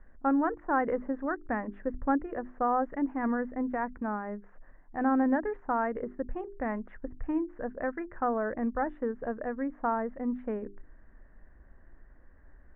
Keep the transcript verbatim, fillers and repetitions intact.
On one side is his workbench with plenty of saws and hammers and jackknives, and on another side is the paint bench with paints of every color and brushes of every size and shape.